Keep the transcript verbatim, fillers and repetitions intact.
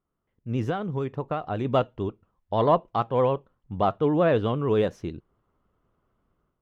নিজান হৈ থকা আলিবাটটোত অলপ আঁতৰত বাটৰুৱা এজন ৰৈ আছিল।